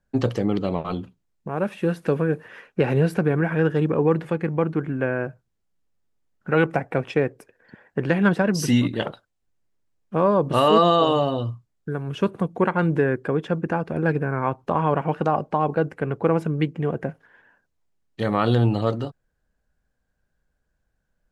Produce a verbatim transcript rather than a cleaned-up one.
انت بتعمله ده يا معلم؟ ما اعرفش يا اسطى، فاكر يعني يا اسطى بيعملوا حاجات غريبه قوي برضه. فاكر برضه ال- الراجل بتاع الكاوتشات اللي احنا مش عارف سي بالصدفه. يعني. اه بالصدفه. اه. لما شطنا الكوره عند الكاوتشات بتاعته قال لك ده انا هقطعها، وراح واخدها قطعها بجد. كان الكوره مثلا ب مية جنيه وقتها. يا معلم النهارده